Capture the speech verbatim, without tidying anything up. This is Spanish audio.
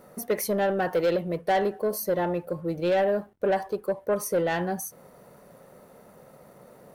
Inspeccionar materiales metálicos, cerámicos, vidriados, plásticos, porcelanas.